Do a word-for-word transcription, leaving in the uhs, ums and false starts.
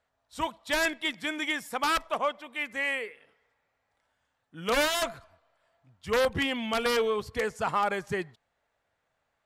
सुख चैन की जिंदगी समाप्त हो चुकी थी। लोग जो भी मले उसके सहारे से